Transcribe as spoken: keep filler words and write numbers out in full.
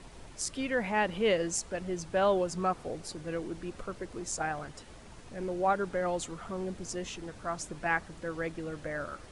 Skeeter had his, but his bell was muffled so that it would be perfectly silent, and the water barrels were hung in position across the back of their regular bearer.